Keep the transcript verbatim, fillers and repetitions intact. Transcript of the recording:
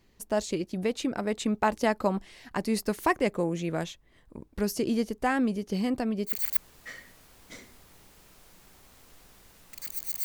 staršie, je ti väčším a väčším parťákom a ty si to fakt ako užívaš. Proste idete tam, idete hen tam, idete...